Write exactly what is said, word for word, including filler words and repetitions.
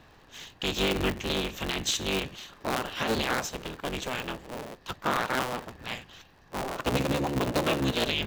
कि ये mentally, financially और हर लिहाज से बिल्कुल ही जो है ना वो थका हारा हुआ होता है। और कभी-कभी उन बंदों पे मुझे